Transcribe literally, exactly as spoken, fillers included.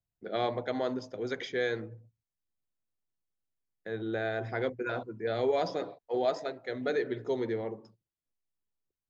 اه مكان مهندس وزكشان. ال- الحاجات بتاعته دي، هو اصلا هو اصلا كان بادئ بالكوميدي برضه.